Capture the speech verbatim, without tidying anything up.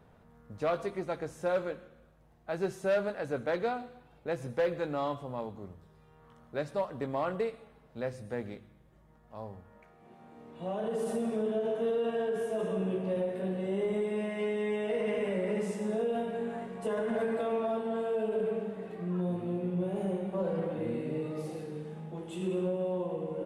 Jatik is like a servant. As a servant, as a beggar, let's beg the Naam from our Guru. Let's not demand it, let's beg it. Oh.